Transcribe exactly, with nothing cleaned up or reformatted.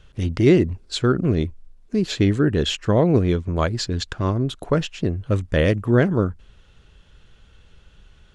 They did, certainly. They savored as strongly of mice as Tom's question of bad grammar.